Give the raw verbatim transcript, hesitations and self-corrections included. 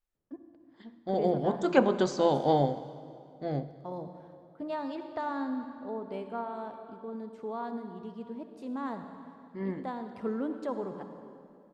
어, 그래서 어, 나는 어떻게 버텼어? 어, 어, 어, 그냥 일단, 어, 내가 이거는 좋아하는 일이기도 했지만, 음. 일단 결론적으로 봤,